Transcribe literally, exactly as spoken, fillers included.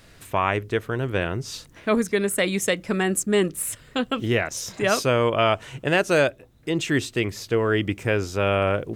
five different events. I was going to say, you said commencements. Yes. Yep. So, uh, and that's a interesting story because uh,